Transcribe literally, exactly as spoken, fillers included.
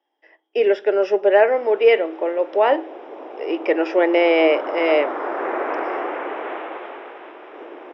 y los que nos superaron murieron, con lo cual, y que no suene... Eh,